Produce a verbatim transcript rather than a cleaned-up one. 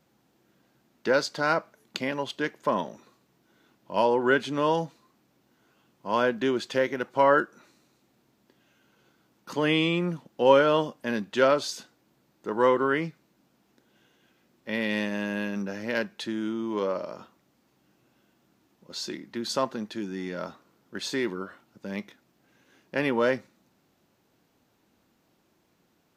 desktop candlestick phone. All original. All I had to do was take it apart, clean, oil, and adjust the rotary. And I had to uh, let's see, do something to the uh, receiver, I think. Anyway,